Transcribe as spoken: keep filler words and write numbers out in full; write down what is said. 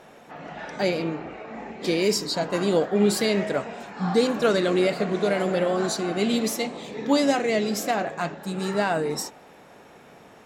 Eh, que es, ya te digo, un centro dentro de la unidad ejecutora número once del I B S E, pueda realizar actividades